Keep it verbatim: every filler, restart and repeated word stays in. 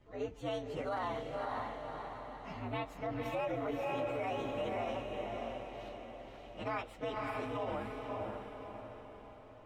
We change your life. And that's number seven we see today, amen. And I expect to see more.